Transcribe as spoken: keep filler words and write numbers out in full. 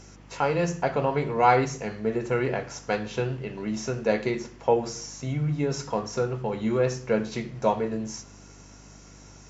China's economic rise and military expansion in recent decades pose serious concern for U S strategic dominance